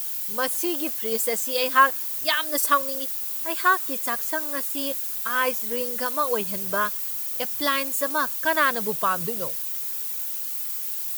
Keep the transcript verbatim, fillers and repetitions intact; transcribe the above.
ꯃꯁꯤꯒꯤ ꯐ꯭ꯔꯤꯖ ꯑꯁꯤ ꯑꯩꯍꯥꯛ ꯌꯥꯝꯅ ꯁꯥꯎꯅꯤꯡꯢ꯫ ꯑꯩꯍꯥꯛꯀꯤ ꯆꯥꯛꯁꯪ ꯑꯁꯤ ꯑꯥꯏꯁ ꯔꯤꯡꯛ ꯑꯃ ꯑꯣꯏꯍꯟꯕ ꯑꯦꯄ꯭ꯂꯥꯌꯦꯟꯁ ꯑꯃ ꯀꯅꯥꯅꯕꯨ ꯄꯥꯝꯗꯣꯏꯅꯣ?